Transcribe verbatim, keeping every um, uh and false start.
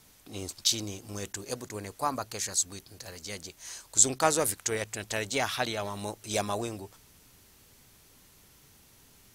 nchini mwetu. Hebu tuone kwamba kesho asubuhi tunatarajiaje. Kuzungukazwa Victoria tunatarajia hali ya, ya mawingu